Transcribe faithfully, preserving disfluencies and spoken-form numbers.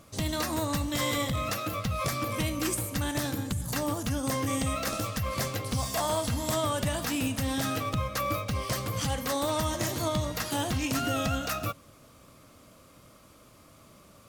نامه بنویس من از خودمه تا آهو دویدم پروانه ها پریدم